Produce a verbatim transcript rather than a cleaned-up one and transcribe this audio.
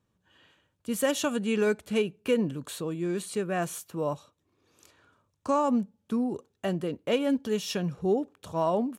This actually looked taken luxuriös gewesen war. Kam du in den eigentlichen Hauptraum